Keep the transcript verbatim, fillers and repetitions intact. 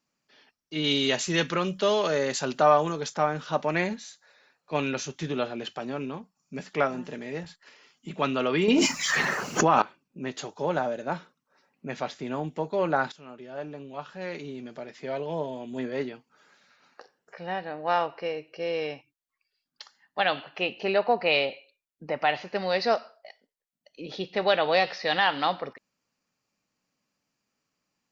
Y así de pronto eh, saltaba uno que estaba en japonés con los subtítulos al español, ¿no? Mezclado entre medias. Y cuando lo vi, ¡fua! Me chocó, la verdad. Me fascinó un poco la sonoridad del lenguaje y me pareció algo muy bello. Claro, wow, qué, qué, bueno, qué, qué loco que te pareciste muy bello y dijiste, bueno, voy a accionar, ¿no? Porque